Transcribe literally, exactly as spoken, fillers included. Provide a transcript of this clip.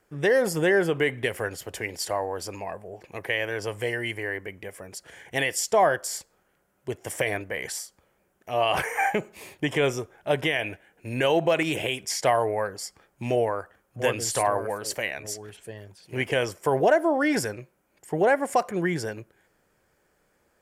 There's there's a big difference between Star Wars and Marvel, okay? There's a very, very big difference. And it starts with the fan base. Uh, because, again, nobody hates Star Wars more, more than, than Star, Star Wars fans. Star Wars fans. Yeah. Because for whatever reason, for whatever fucking reason,